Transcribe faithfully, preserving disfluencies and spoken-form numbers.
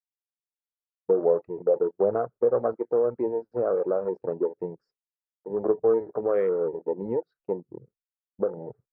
The Walking Dead es buena, pero más que todo empieces a ver las de Stranger Things. Es un grupo de, como de, de niños que, bueno,